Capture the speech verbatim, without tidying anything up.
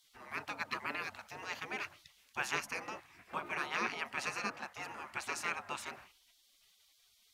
momento que también en atletismo dije, mira, pues ya estando, voy para allá y empecé a hacer atletismo, empecé a hacer docente.